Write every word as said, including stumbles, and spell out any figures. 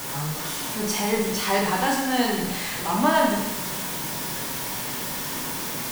제일 잘 받아주는 만만한